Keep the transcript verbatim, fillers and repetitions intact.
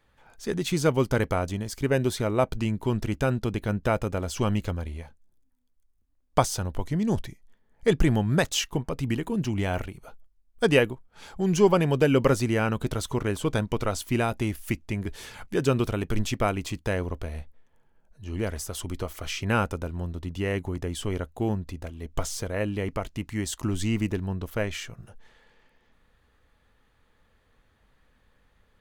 Si è decisa a voltare pagina, iscrivendosi all'app di incontri tanto decantata dalla sua amica Maria. Passano pochi minuti e il primo match compatibile con Giulia arriva. È Diego, un giovane modello brasiliano che trascorre il suo tempo tra sfilate e fitting, viaggiando tra le principali città europee. Giulia resta subito affascinata dal mondo di Diego e dai suoi racconti, dalle passerelle ai parti più esclusivi del mondo fashion.